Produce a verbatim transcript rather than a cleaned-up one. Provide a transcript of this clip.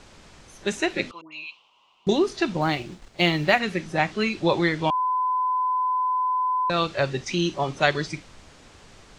Specifically, who's to blame? And that is exactly what we're going to of the tea on cybersecurity.